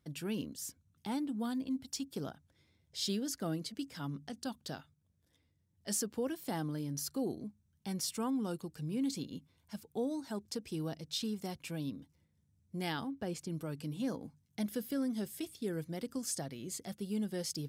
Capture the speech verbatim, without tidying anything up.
dreams, and one in particular. She was going to become a doctor. A supportive family and school and strong local community have all helped Tapiwa achieve that dream. Now based in Broken Hill and fulfilling her fifth year of medical studies at the University of